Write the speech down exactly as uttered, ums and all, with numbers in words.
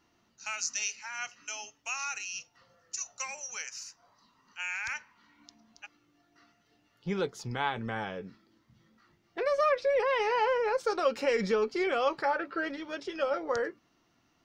Cause they have nobody to go with. Ah? He looks mad, mad. And that's actually, hey, hey, that's an okay joke, you know, kind of cringy, but you know, it worked.